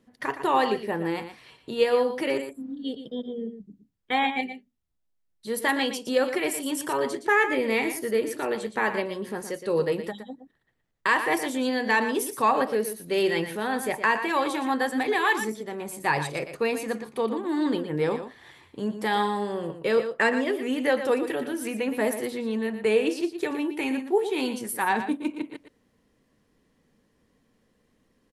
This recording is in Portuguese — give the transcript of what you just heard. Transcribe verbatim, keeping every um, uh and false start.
católica, né? E eu cresci em. É, justamente. E eu cresci em escola de padre, né? Estudei em escola de padre a minha infância toda. Então, a festa junina da minha escola, que eu estudei na infância, até hoje é uma das melhores aqui da minha cidade. É conhecida por todo mundo, entendeu? Então, eu, a minha vida, eu tô introduzida em festa junina desde que eu me entendo por gente, sabe?